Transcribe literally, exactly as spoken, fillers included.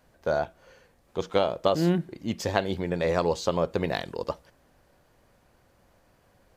Tää. Koska taas mm. itsehän ihminen ei halua sanoa, että minä en luota.